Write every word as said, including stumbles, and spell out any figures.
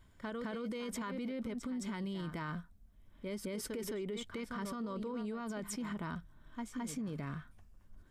가로되 자비를 베푼 자니이다. 예수께서 이르시되 가서 너도 이와 같이 하라 하시니라.